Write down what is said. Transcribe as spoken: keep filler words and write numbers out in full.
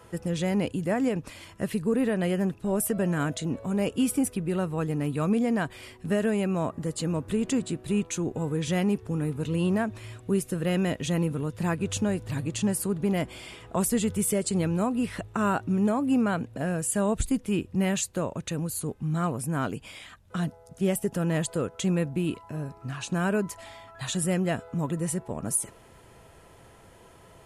žene i dalje figurira na jedan poseban način. Ona je istinski bila voljena i omiljena. Verujemo da ćemo, pričajući priču o ovoj ženi punoj vrlina, u isto vreme ženi vrlo tragičnoj, tragične sudbine, osvežiti sjećanja mnogih, a mnogima e, saopštiti nešto o čemu su malo znali. A jeste to nešto čime bi e, naš narod, naša zemlja mogli da se ponose.